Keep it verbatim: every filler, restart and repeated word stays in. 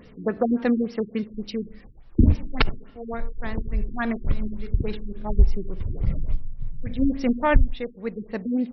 The Grantham Research Institute for France and Climate Change Education Policy Report, produced in partnership with the Sabine